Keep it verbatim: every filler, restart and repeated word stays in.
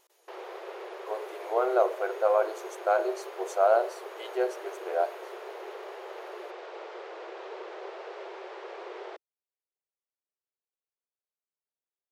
Continúan la oferta varios hostales, posadas, villas y hospedajes.